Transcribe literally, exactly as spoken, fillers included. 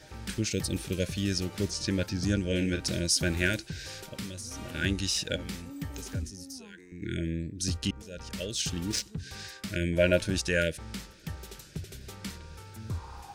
Kursturz und Fotografie so kurz thematisieren wollen mit äh, Sven Herd, ob was eigentlich ähm, das Ganze sozusagen ähm, sich gegenseitig ausschließt, ähm, weil natürlich der